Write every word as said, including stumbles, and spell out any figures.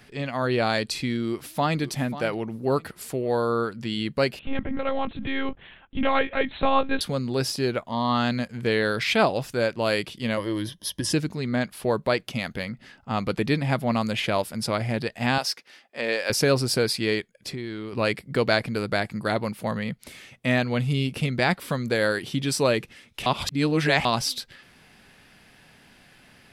in R E I to find a tent that would work for the bike camping that I want to do. You know, I, I saw this one listed on their shelf that, like, you know, it was specifically meant for bike camping, um, but they didn't have one on the shelf. And so I had to ask a, a sales associate to, like, go back into the back and grab one for me. And when he came back from there, he just, like, cost